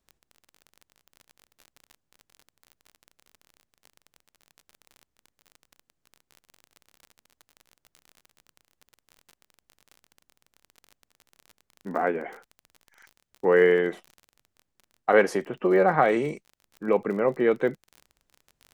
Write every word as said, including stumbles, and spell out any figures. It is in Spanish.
Vaya, pues, a ver, si tú estuvieras ahí, lo primero que yo te